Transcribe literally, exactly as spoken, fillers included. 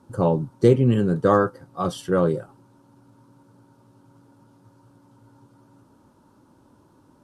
called Dating in the Dark Australia.